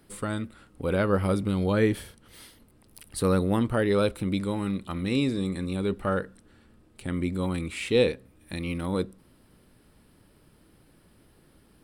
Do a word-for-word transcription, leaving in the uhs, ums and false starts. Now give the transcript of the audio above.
friend, whatever, husband, wife. So like one part of your life can be going amazing and the other part can be going shit. And you know, it